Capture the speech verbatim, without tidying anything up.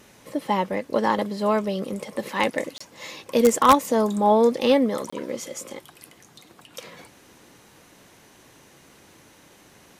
the fabric without absorbing into the fibers. It is also mold and mildew resistant.